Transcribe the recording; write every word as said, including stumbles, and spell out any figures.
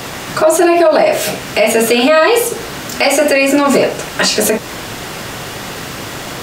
Qual será que eu levo? Essa é cem reais, essa é três e noventa. Acho que essa